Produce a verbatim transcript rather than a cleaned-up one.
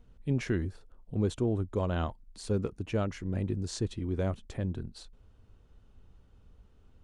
In truth, almost all had gone out, so that the judge remained in the city without attendance.